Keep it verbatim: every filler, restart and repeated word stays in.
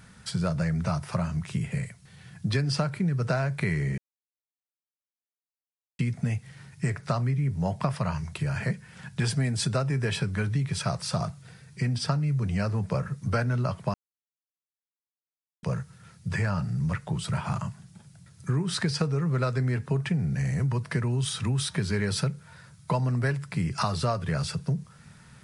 से ज्यादा इमदाद फराहम की है। जिन साकी ने बताया कि जीत ने एक तामीरी मौका फराहम किया है जिसमें इंसदादी दहशतगर्दी के साथ साथ इंसानी बुनियादों पर बैनुल अक़वामी पर ध्यान मरकूज रहा। रूस के सदर व्लादिमीर पुतिन ने बुध के रोज रूस के ज़ेरे असर कॉमनवेल्थ की आजाद रियासतों